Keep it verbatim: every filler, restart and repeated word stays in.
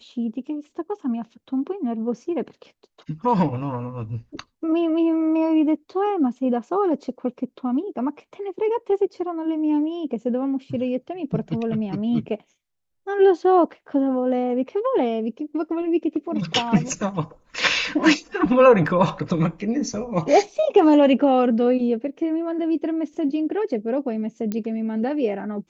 usciti, che questa cosa mi ha fatto un po' innervosire perché ho detto, No, no, no. mi, mi, mi avevi detto, eh, ma sei da sola, c'è qualche tua amica, ma che te ne frega a te se c'erano le mie amiche, se dovevamo uscire io e te mi portavo le mie amiche, non lo so che cosa volevi, che volevi, che che volevi che ti Ma che ne portavo? so? Ma io non me lo ricordo, ma che ne so? Eh sì che me lo ricordo io, perché mi mandavi tre messaggi in croce, però quei messaggi che mi mandavi erano